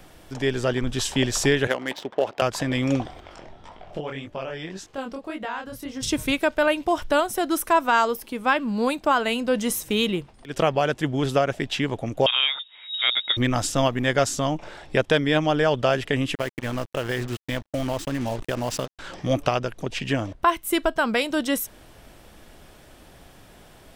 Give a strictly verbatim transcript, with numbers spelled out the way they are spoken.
deles ali no desfile seja realmente suportado sem nenhum porém para eles. Tanto cuidado se justifica pela importância dos cavalos, que vai muito além do desfile. Ele trabalha atributos da área afetiva, como dominação, abnegação e até mesmo a lealdade que a gente vai criando através do tempo com o nosso animal, que é a nossa montada cotidiana. Participa também do desfile